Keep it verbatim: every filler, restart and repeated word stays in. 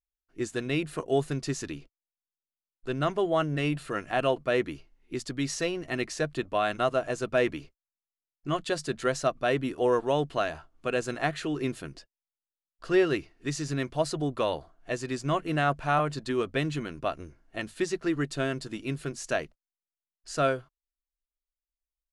is the need for authenticity. The number one need for an adult baby is to be seen and accepted by another as a baby. Not just a dress-up baby or a role player, but as an actual infant. Clearly, this is an impossible goal, as it is not in our power to do a Benjamin Button and physically return to the infant state. So,